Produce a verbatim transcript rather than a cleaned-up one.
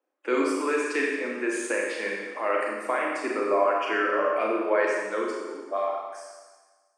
Those listed in this section are confined to the larger or otherwise notable parks.